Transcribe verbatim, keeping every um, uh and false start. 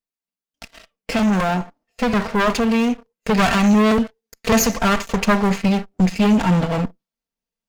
Camera, Figure Quarterly, Figure Annual, Classic Art Photography und vielen anderen.